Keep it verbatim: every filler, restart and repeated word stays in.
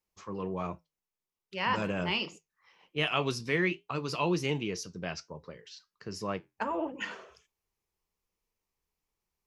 for a little while. Yeah, but, uh, nice. Yeah, I was very, I was always envious of the basketball players because, like, oh,